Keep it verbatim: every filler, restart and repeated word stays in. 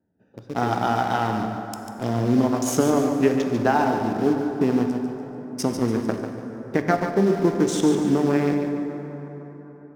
A a a a inovação, criatividade, outros temas são transversais. Que acaba como o professor não é